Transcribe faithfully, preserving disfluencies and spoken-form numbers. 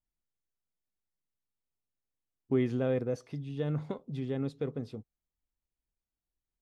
Pues la verdad es que yo ya no, yo ya no espero pensión.